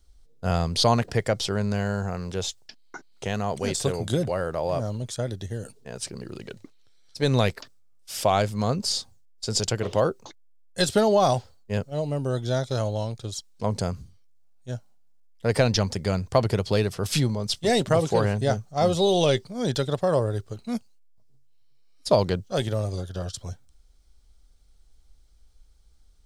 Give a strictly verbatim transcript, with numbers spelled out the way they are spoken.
Um, Sonic pickups are in there. I'm just cannot wait to good. wire it all up. Yeah, I'm excited to hear it. Yeah, it's going to be really good. It's been like five months since I took it apart. It's been a while. Yeah. I don't remember exactly how long. Cause Long time. Yeah. I kind of jumped the gun. Probably could have played it for a few months yeah, you probably beforehand. Yeah. yeah. I was a little like, oh, you took it apart already. But eh. It's all good. Like you don't have other guitars to play.